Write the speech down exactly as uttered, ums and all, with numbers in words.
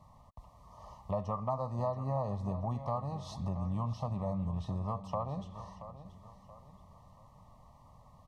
La jornada diària és de vuit hores de dilluns a divendres i de dotze hores